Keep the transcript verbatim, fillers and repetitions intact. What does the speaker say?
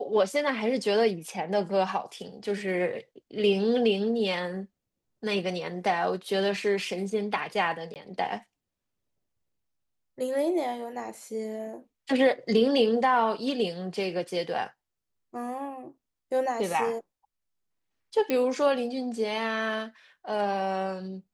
我现在还是觉得以前的歌好听，就是零零年那个年代，我觉得是神仙打架的年代。零零年有哪些？就是零零到一零这个阶段，嗯，有哪对吧？些？就比如说林俊杰啊，呃，